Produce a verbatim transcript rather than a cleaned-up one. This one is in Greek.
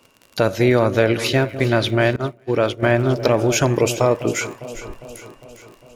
Τα δυο αδέλφια, πεινασμένα, κουρασμένα, τραβούσαν μπροστά τους